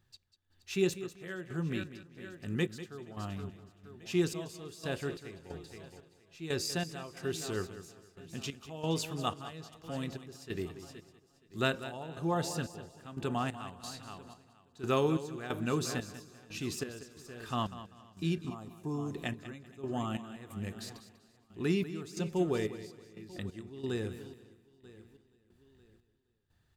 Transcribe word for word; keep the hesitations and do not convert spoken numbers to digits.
She has prepared her meat and mixed her wine. She has also set her table. She has sent out her servants, and she calls from the highest point of the city. Let all who are simple come to my house. To those who have no sin, she says, come, eat my food and drink the wine I have mixed. Leave your simple ways, and you will live.